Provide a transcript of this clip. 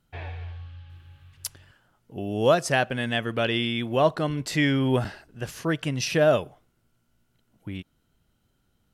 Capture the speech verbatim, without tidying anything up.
What's happening, everybody? Welcome to the freaking show. We